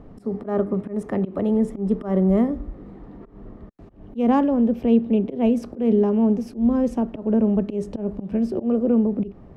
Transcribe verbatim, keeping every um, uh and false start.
சூப்பராக இருக்கும் ஃப்ரெண்ட்ஸ். கண்டிப்பாக நீங்கள் செஞ்சு பாருங்கள். இறாலை வந்து ஃப்ரை பண்ணிவிட்டு ரைஸ் கூட இல்லாமல் வந்து சும்மாவே சாப்பிட்டா கூட ரொம்ப டேஸ்ட்டாக இருக்கும் ஃப்ரெண்ட்ஸ். உங்களுக்கு ரொம்ப பிடிக்கும்.